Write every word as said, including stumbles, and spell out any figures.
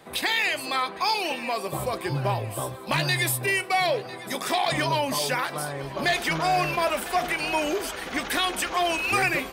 Cam, my own motherfucking boss. My nigga Steve-O, you call your own shots, make your own motherfucking moves, you count your own money.